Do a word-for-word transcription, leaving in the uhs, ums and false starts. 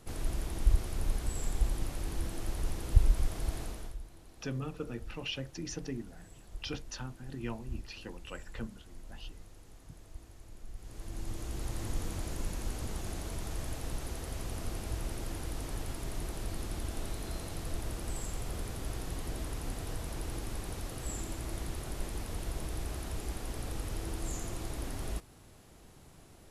Dyma fyddai prosiect is-adeiledd drytaf erioed Llywodraeth Cymru felly.